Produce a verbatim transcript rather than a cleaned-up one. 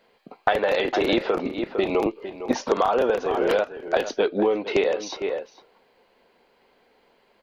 Eine L T E-Verbindung ist normalerweise höher als bei U M T S.